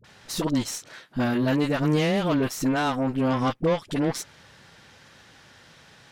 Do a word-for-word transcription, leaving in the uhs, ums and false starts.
sur dix. Euh, l'année dernière, le Sénat a rendu un rapport qui annonce